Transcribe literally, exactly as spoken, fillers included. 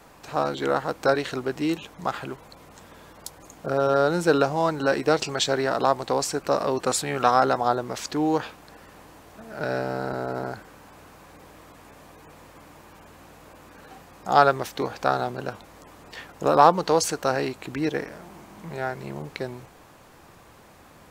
جراحة التاريخ البديل ما حلو. آه ننزل لهون لإدارة المشاريع ألعاب متوسطة أو تصميم العالم عالم مفتوح. آه عالم مفتوح تعال نعملها. الألعاب متوسطة هي كبيرة يعني ممكن